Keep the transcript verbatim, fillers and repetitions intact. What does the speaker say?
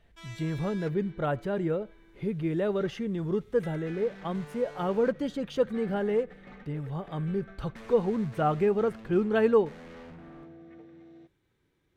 जेव्हा नवीन प्राचार्य हे गेल्या वर्षी निवृत्त झालेले आमचे आवडते शिक्षक निघाले, तेव्हा आम्ही थक्क होऊन जागेवरच खिळून राहिलो.